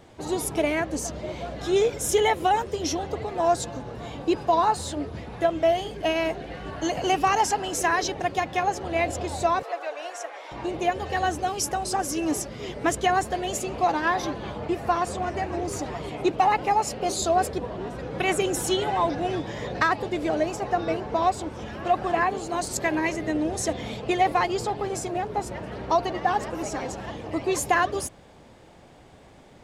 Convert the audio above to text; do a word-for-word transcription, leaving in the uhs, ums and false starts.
Os credos que se levantem junto conosco e possam também é, levar essa mensagem para que aquelas mulheres que sofrem a violência entendam que elas não estão sozinhas, mas que elas também se encorajem e façam a denúncia. E para aquelas pessoas que presenciam algum ato de violência também possam procurar os nossos canais de denúncia e levar isso ao conhecimento das autoridades policiais, porque o Estado